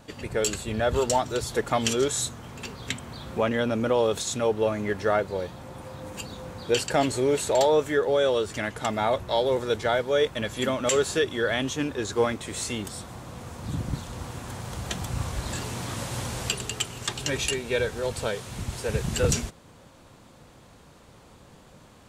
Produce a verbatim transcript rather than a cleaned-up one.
because you never want this to come loose when you're in the middle of snow blowing your driveway. This comes loose, all of your oil is going to come out all over the driveway, and if you don't notice it, your engine is going to seize. Just make sure you get it real tight so that it doesn't